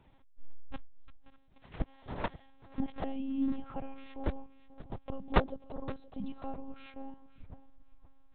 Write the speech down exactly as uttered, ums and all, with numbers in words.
Настроение хорошо, погода просто нехорошая.